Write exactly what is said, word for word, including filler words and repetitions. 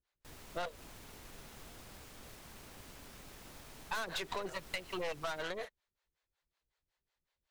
Ah, de coisa que tem que levar, né?